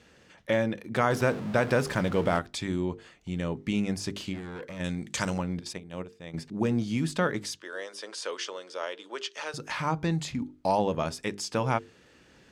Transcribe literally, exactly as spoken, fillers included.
And guys, that, that does kind of go back to, you know, being insecure and kind of wanting to say no to things. When you start experiencing social anxiety, which has happened to all of us, it still happens.